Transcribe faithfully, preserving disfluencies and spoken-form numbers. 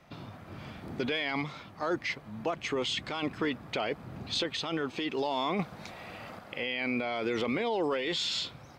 The dam, arch buttress concrete type, six hundred feet long, and uh, there's a mill race